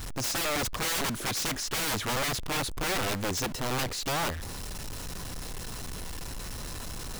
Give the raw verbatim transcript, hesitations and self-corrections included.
The sale was quoted for six days. Release postponed. A visit till next year.